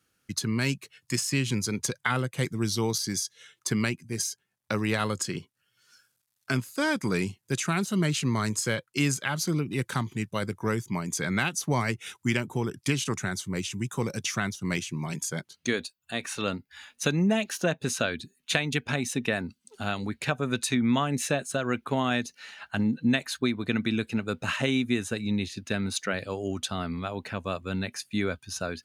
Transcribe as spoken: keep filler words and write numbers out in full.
to make decisions and to allocate the resources to make this a reality. And thirdly, the transformation mindset is absolutely accompanied by the growth mindset. And that's why we don't call it digital transformation. We call it a transformation mindset. Good. Excellent. So next episode, change your pace again. Um, we cover the two mindsets that are required. And next week, we're going to be looking at the behaviors that you need to demonstrate at all time. And that will cover the next few episodes.